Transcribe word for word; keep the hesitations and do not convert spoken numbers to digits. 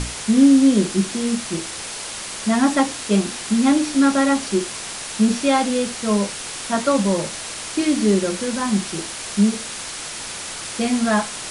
にーにーいちいち、長崎県南島原市西有江町里坊きゅうじゅうろくばんちに、電話